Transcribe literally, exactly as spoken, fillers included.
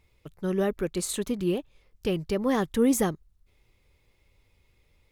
যত্ন লোৱাৰ প্ৰতিশ্ৰুতি দিয়ে তেন্তে মই আঁতৰি যাম।